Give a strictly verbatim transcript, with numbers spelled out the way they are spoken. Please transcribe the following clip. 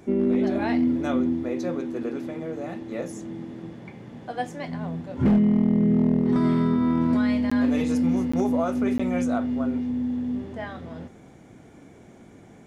Major. Is that right? No, major with the little finger there. Yes. Oh, that's ma- Oh, good. And then minor. And then you just move move all three fingers up. One. Down one.